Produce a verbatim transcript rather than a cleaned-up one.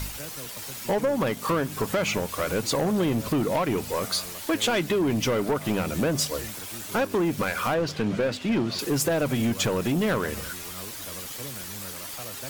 Although my current professional credits only include audiobooks, which I do enjoy working on immensely, I believe my highest and best use is that of a utility narrator.